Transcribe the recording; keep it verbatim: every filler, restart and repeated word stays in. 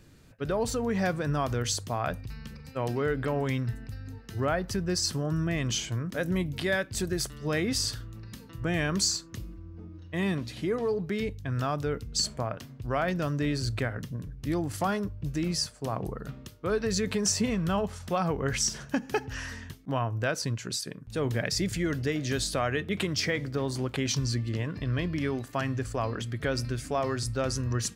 But also we have another spot. So we're going right to this one mansion. Let me get to this place. Bams. And here will be another spot, right on this garden. You'll find this flower. But as you can see, no flowers. Wow, that's interesting. So guys, if your day just started, you can check those locations again and maybe you'll find the flowers, because the flowers doesn't respawn